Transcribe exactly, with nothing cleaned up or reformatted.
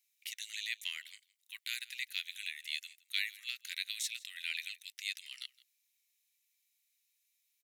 ലിഖിതങ്ങളിലെ പാഠം കൊട്ടാരത്തിലെ കവികൾ എഴുതിയതും കഴിവുള്ള കരകൗശല തൊഴിലാളികൾ കൊത്തിയതുമാണ്.